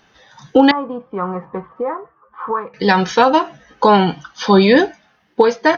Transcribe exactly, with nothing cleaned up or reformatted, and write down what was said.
Una edición especial fue lanzada con For You puesta